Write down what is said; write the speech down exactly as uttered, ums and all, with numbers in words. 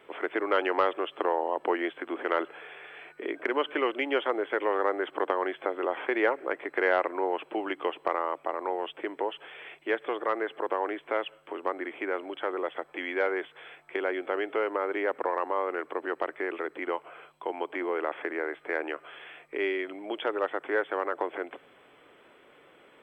ofrecer un año más nuestro apoyo institucional. Eh, creemos que los niños han de ser los grandes protagonistas de la feria, hay que crear nuevos públicos para, para nuevos tiempos, y a estos grandes protagonistas pues van dirigidas muchas de las actividades que el Ayuntamiento de Madrid ha programado en el propio Parque del Retiro con motivo de la feria de este año. Eh, muchas de las actividades se van a concentrar